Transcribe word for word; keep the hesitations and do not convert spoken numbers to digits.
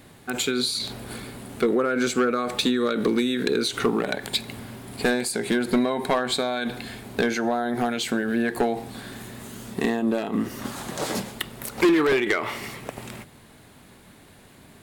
matches, but what I just read off to you I believe is correct. Okay, so here's the Mopar side, there's your wiring harness from your vehicle, and um, then you're ready to go.